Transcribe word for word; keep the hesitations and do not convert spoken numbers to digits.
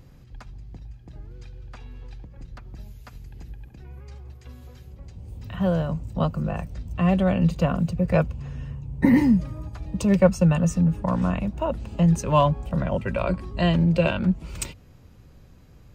Hello, welcome back. I had to run into town to pick up to pick up some medicine for my pup, and so, well, for my older dog, and um